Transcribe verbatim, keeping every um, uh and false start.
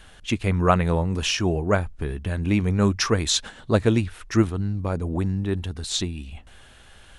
She came running along the shore, rapid and leaving no trace, like a leaf driven by the wind into the sea.